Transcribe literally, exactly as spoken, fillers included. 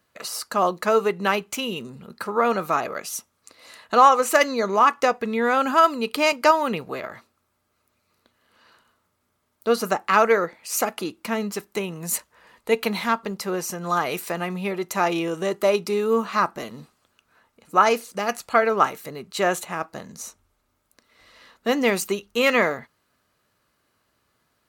called covid nineteen, coronavirus. And all of a sudden you're locked up in your own home and you can't go anywhere. Those are the outer, sucky kinds of things that can happen to us in life. And I'm here to tell you that they do happen. Life, that's part of life, and it just happens. Then there's the inner